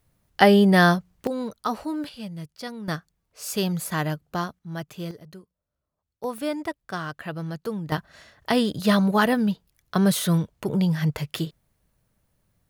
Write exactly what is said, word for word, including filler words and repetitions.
ꯑꯩꯅ ꯄꯨꯡ ꯑꯍꯨꯝ ꯍꯦꯟꯅ ꯆꯪꯅ ꯁꯦꯝ ꯁꯥꯔꯛꯄ ꯃꯊꯦꯜ ꯑꯗꯨ ꯑꯣꯚꯦꯟꯗ ꯀꯥꯈ꯭ꯔꯕ ꯃꯇꯨꯡꯗ ꯑꯩ ꯌꯥꯝ ꯋꯥꯔꯝꯃꯤ ꯑꯃꯁꯨꯡ ꯄꯨꯛꯅꯤꯡ ꯍꯟꯊꯈꯤ꯫